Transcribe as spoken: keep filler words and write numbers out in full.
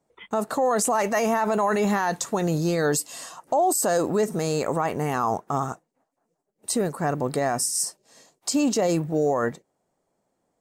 Of course, like they haven't already had twenty years. Also with me right now, uh, two incredible guests. T J Ward